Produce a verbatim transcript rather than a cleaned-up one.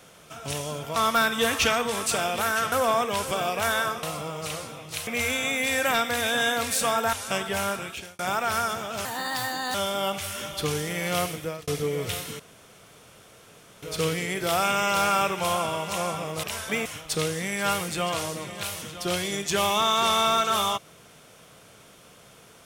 آقا من یک کبوترم بالو پرم میرم امسال اگر که نرم تویم درد توی درمان می تویم جانم توی جانم